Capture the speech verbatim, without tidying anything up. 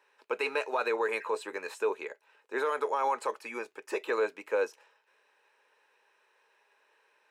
But they met while they were here in Costa Rica and they're still here. The reason why I want to talk to you in particular is because